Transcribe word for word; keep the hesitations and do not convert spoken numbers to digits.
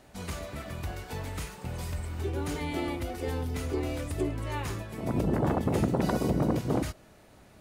So many jungles to die.